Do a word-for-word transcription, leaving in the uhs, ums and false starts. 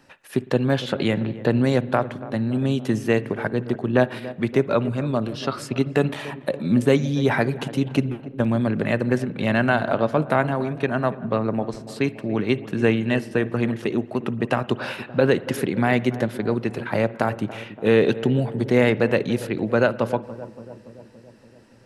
في التنمية الش... يعني التنمية بتاعته، تنمية الذات والحاجات دي كلها بتبقى مهمة للشخص جدا. آه، زي حاجات كتير جدا مهمة للبني آدم لازم، يعني أنا غفلت عنها. ويمكن أنا ب... لما بصيت ولقيت زي ناس زي إبراهيم الفقي والكتب بتاعته بدأت تفرق معايا جدا في جودة الحياة بتاعتي. آه، الطموح بتاعي بدأ يفرق، وبدأت أفكر